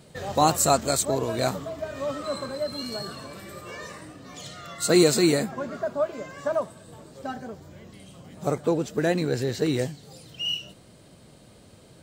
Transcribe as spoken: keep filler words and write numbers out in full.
पाँच सात का स्कोर हो गया। सही है, सही है, फर्क तो कुछ पड़ा नहीं वैसे, सही है।